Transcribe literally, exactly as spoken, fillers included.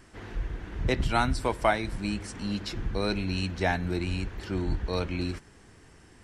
It runs for five weeks each early January through early February.